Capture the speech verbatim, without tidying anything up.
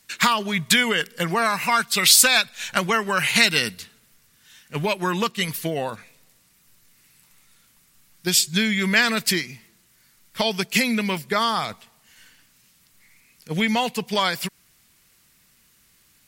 how we do it and where our hearts are set and where we're headed and what we're looking for. This new humanity called the kingdom of God. If we multiply through